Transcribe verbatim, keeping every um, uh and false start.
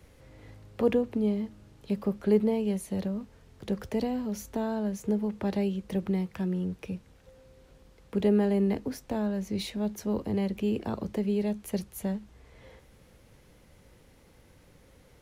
Podobně jako klidné jezero, do kterého stále znovu padají drobné kamínky. Budeme-li neustále zvyšovat svou energii a otevírat srdce,